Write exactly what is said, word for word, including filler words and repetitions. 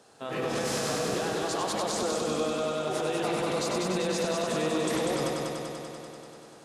Uh, ja, het was aftasten. We volledig aftasten in de eerste helft.